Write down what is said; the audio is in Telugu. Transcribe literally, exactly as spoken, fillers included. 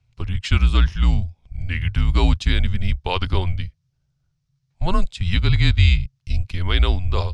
పరీక్ష రిజల్ట్లు నెగిటివ్గా వచ్చాయని విని బాధగా ఉంది. మనం చెయ్యగలిగేది ఇంకేమైనా ఉందా?